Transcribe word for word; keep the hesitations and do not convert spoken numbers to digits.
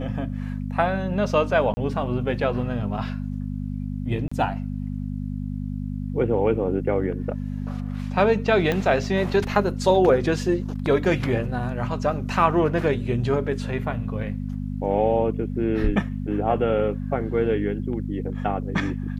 他那时候在网络上不是被叫做那个吗？元仔。为什么？为什么是叫元仔？他被叫元仔是因为就他的周围就是有一个圆啊，然后只要你踏入了那个圆，就会被吹犯规。哦，就是指他的犯规的圆柱体很大的意思。